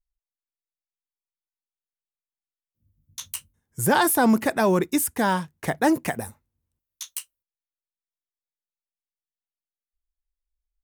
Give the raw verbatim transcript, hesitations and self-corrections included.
Za a samu kaɗawar iska kaɗan-kaɗan.